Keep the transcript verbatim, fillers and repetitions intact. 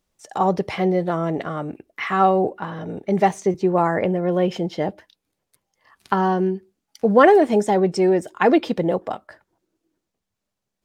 It's all dependent on, um, how, um, invested you are in the relationship. Um, one of the things I would do is I would keep a notebook.